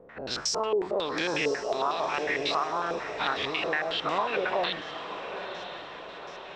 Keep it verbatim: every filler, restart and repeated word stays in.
So good.